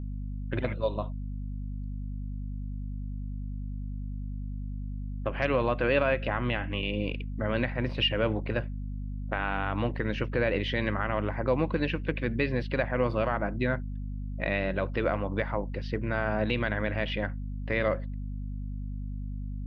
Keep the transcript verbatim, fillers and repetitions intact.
بجد والله. طب حلو والله. طب ايه رايك يا عم، يعني بما ان احنا لسه شباب وكده، فممكن نشوف كده القرشين اللي معانا ولا حاجه، وممكن نشوف فكره بيزنس كده حلوه صغيره على قدنا. آه لو تبقى مربحه وتكسبنا، ليه ما نعملهاش يعني؟ إنت ايه رايك؟